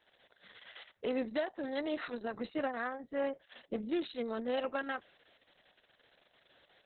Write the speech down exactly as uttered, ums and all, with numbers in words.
ibi byatumye nifuza gushyira hanze ibyishimo nterwa na